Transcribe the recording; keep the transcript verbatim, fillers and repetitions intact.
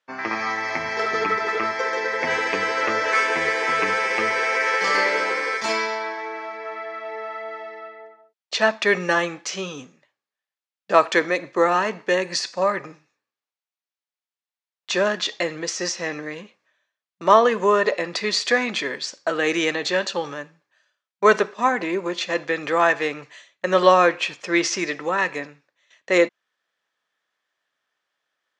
Chapter nineteen. Doctor McBride Begs Pardon. Judge and Missus Henry, Molly Wood and two strangers, a lady and a gentleman, were the party which had been driving in the large three-seated wagon. They had